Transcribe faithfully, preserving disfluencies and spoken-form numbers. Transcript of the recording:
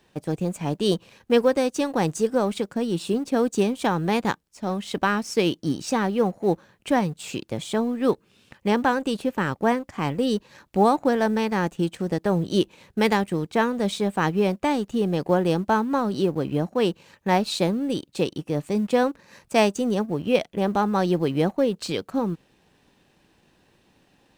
昨天裁定，美国的监管机构是可以寻求减少 Meta 从十八岁以下用户赚取的收入。联邦地区法官凯利驳回了 Meta 提出的动议。Meta 主张的是法院代替美国联邦贸易委员会来审理这一个纷争。在今年五月，联邦贸易委员会指控